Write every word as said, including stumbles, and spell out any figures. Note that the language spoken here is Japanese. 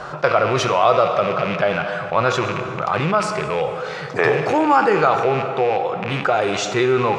だからむしろああだったのかみたいなお話ありますけど、どこまでが本当理解しているの